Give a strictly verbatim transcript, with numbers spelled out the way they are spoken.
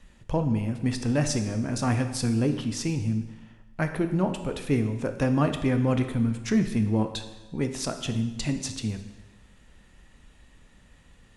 Upon me of Mister Lessingham, as I had so lately seen him, I could not but feel that there might be a modicum of truth in what, with such an intensity of